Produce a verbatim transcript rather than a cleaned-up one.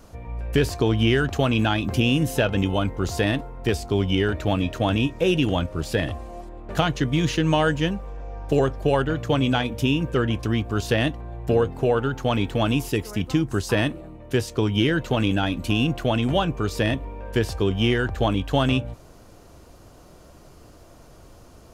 Fiscal year twenty nineteen, seventy-one percent. Fiscal year twenty twenty, eighty-one percent. Contribution margin, fourth quarter twenty nineteen, thirty-three percent. Fourth quarter twenty twenty, sixty-two percent. Fiscal year twenty nineteen, twenty-one percent. Fiscal year twenty twenty,